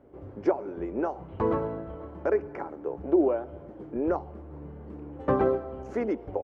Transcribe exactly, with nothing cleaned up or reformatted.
Jolly, no. Riccardo. due. No. Filippo.